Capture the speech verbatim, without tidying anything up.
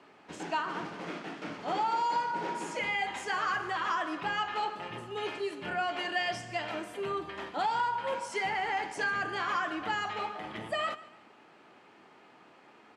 Ociecza na libapo, zmuknij z brody resztkę snów. Obudź się, czarna libapo,